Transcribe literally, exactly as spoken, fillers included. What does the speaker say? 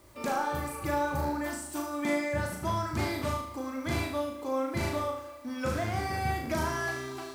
Cada vez que aún estuvieras conmigo, conmigo, conmigo, lo legal